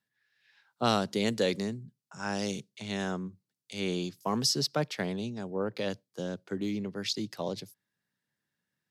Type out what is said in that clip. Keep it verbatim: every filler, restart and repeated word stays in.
Uh, Dan Degnan. I am a pharmacist by training. I work at the Purdue University College of